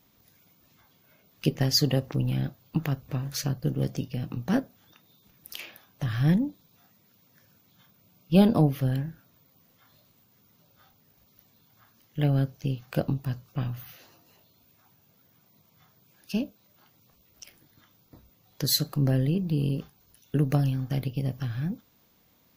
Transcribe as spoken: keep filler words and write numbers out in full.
Kita sudah punya empat pal, satu, dua, tiga, empat. Tahan, yarn over, lewati keempat puff. Oke, tusuk kembali di lubang yang tadi kita tahan.